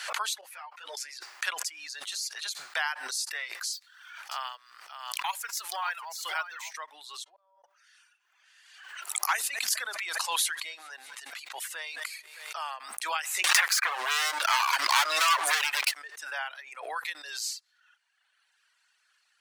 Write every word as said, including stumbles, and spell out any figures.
personal foul penalties, penalties, and just just bad mistakes. Um, um, offensive line offensive also line had their struggles as well. I think it's going to be a closer game than, than people think. Um, do I think Tech's going to win? Uh, I'm, I'm not ready to commit to that. You know, Oregon is